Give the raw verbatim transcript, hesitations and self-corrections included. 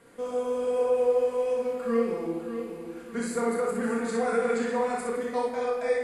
This is how it's got to be released. Right, energy going out to the P O L A.